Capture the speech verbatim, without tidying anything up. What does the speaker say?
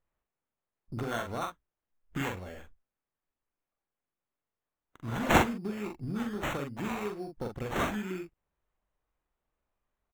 Глава первая. Если бы Нину Фадееву попросили